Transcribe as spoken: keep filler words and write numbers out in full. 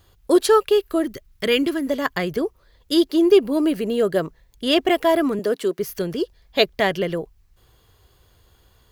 Uchoke curd రెండువందల ఐదు ఈ కింది భూమి వినియోగం ఏ ప్రకారం ఉందో చూపిస్తుంది హెక్టార్లలో.